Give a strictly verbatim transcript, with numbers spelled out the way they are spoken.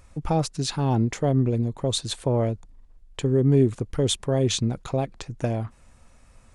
He passed his hand trembling across his forehead to remove the perspiration that collected there.